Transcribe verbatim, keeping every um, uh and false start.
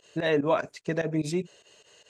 تلاقي الوقت كده بيزيد